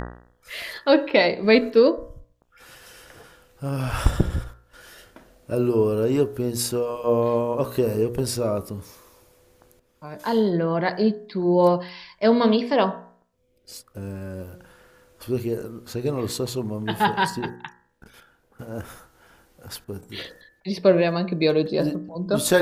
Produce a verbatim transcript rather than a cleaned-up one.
Ok, vai tu. Ah, allora, io penso... Ok, ho pensato. Allora, il tuo è un mammifero? S- Eh, aspetta che... Sai che non lo so se è un mammifero... Sì. Eh, aspetta. Risparmiamo anche biologia a questo Gli punto. uccelli